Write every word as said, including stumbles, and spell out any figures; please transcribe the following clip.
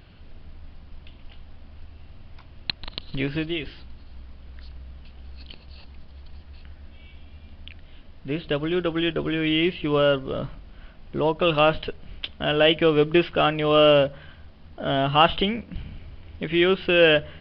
You see this. This w w w is your uh, local host, uh, like your web disk on your uh, hosting. If you use uh,